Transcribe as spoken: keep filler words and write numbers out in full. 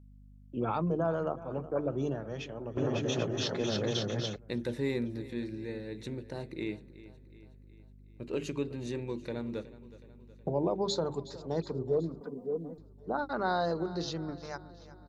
يا عم لا لا لا خلاص، يلا بينا يا باشا، يلا بينا، مفيش أي مشكلة يا باشا. انت فين في ال- الجيم بتاعك ايه؟ ما تقولش جولدن جيم والكلام ده. والله بص، انا كنت في نهايه الرجال. لا انا جولد الجيم يعني.